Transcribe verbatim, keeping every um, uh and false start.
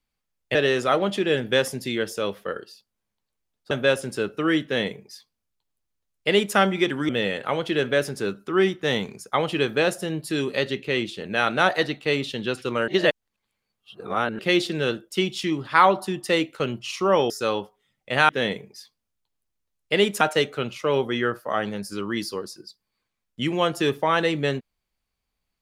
That is, I want you to invest into yourself first. So invest into three things. Anytime you get to read, man, I want you to invest into three things. I want you to invest into education. Now, not education just to learn. It's education to teach you how to take control of yourself and how things. Anytime I take control over your finances or resources, you want to find a mentor